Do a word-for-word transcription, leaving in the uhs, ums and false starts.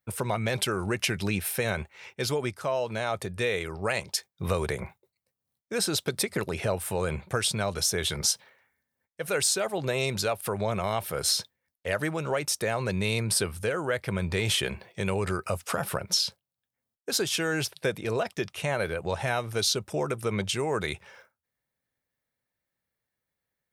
from my mentor, Richard Lee Finn, is what we call now today ranked voting. This is particularly helpful in personnel decisions. If there are several names up for one office, everyone writes down the names of their recommendation in order of preference. This assures that the elected candidate will have the support of the majority.